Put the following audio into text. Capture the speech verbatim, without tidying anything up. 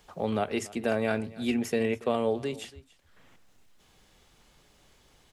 Onlar eskiden yani yirmi senelik falan olduğu için.